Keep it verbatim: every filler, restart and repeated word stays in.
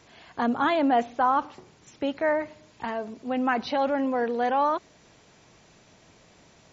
Um, I am a soft speaker. Uh, when my children were little,